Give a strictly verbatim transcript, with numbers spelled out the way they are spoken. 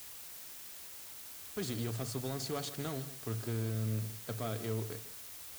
Pois, e eu faço o balanço e eu acho que não, porque epá, eu,